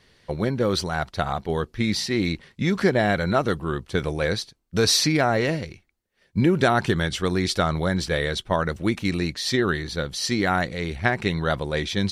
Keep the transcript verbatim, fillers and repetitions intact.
a Windows laptop, or P C, you could add another group to the list, the C I A. New documents released on Wednesday as part of WikiLeaks' series of C I A hacking revelations